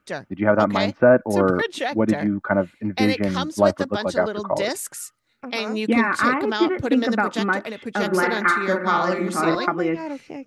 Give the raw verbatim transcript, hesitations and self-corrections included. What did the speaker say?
Did you have that okay. mindset, or what did you kind of envision? And it comes with a bunch of little discs, uh-huh. and you yeah, can take I them out, put them in the projector, and it projects it onto your wall or your ceiling. Probably oh God, okay.